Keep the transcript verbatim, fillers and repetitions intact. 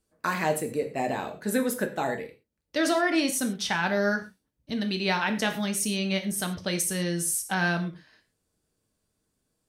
I had to get that out because it was cathartic. There's already some chatter in the media. I'm definitely seeing it in some places. Um,